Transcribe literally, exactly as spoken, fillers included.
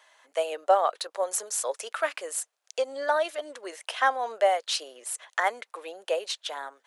They embarked upon some salty crackers, enlivened with camembert cheese and green-gage jam.